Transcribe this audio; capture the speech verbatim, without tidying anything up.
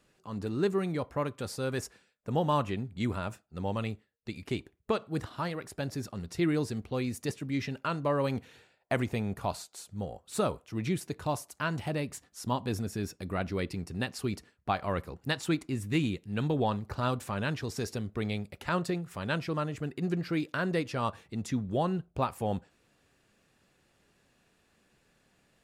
on delivering your product or service, the more margin you have, the more money that you keep. But with higher expenses on materials, employees, distribution, and borrowing, everything costs more. So, to reduce the costs and headaches, smart businesses are graduating to NetSuite by Oracle. NetSuite is the number one cloud financial system, bringing accounting, financial management, inventory, and H R into one platform.